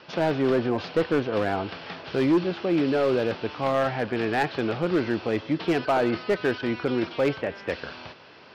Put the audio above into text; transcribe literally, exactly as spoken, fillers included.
also has the original stickers around. So you, this way you know that if the car had been in an accident, the hood was replaced, you can't buy these stickers, so you couldn't replace that sticker.